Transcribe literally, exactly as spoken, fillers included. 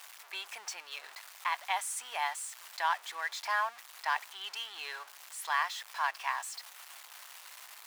Be continued at scs.georgetown.edu slash podcast.